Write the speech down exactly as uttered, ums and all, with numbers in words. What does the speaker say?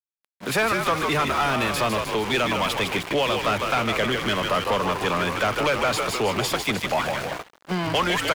Sehän on ihan ääneen sanottu viranomaistenkin puolelta, että tämä mikä nyt meillä on tämä koronatilanne, niin tämä tulee tästä Suomessakin pahenee. Mm. On yhtä